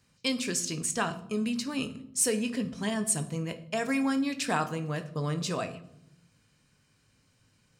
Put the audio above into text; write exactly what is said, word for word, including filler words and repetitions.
interesting stuff in between, so you can plan something that everyone you're traveling with will enjoy.